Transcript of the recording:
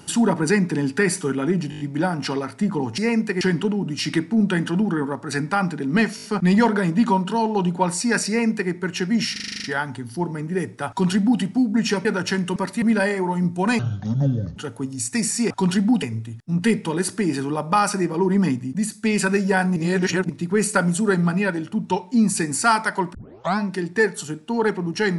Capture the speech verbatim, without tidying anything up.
misura presente nel testo della legge di bilancio all'articolo centododici che punta a introdurre un rappresentante del M E F negli organi di controllo di qualsiasi ente che percepisce, anche in forma indiretta, contributi pubblici a più da centomila euro, imponendo tra quegli stessi contribuenti un tetto alle spese sulla base dei valori medi di spesa degli anni precedenti. Questa misura in maniera del tutto insensata colpisce anche il terzo settore, producendo